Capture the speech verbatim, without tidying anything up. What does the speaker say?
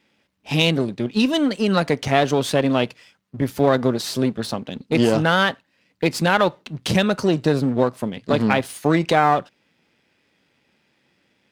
handle it, dude. Even in like a casual setting, like before I go to sleep or something, it's yeah. not, it's not, a, chemically it doesn't work for me. Like mm-hmm. I freak out.